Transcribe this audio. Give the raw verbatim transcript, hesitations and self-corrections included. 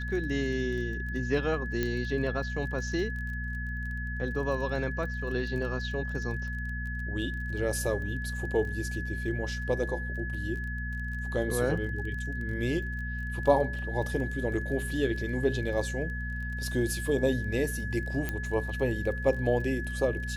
que les, les erreurs des générations passées, elles doivent avoir un impact sur les générations présentes? Oui, déjà ça oui, parce qu'il faut pas oublier ce qui a été fait. Moi je suis pas d'accord pour oublier. Il faut quand même se Ouais, remémorer tout. Mais il faut pas rem- rentrer non plus dans le conflit avec les nouvelles générations. Parce que s'il faut, il y en a, ils naissent, ils découvrent, tu vois. Enfin, je sais pas, il a pas demandé et tout ça, le petit.